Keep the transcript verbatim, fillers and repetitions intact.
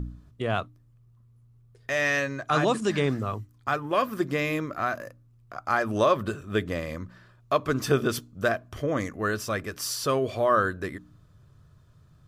Yeah. And I, I love the game, though. I love the game. I I loved the game up until this that point where it's like it's so hard that you're